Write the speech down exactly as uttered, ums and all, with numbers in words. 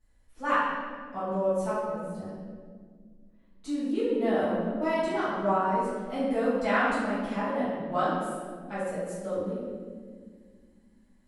Flat on Lord Southminster. Do you know why I do not rise and go down to my cabin at once? I said slowly.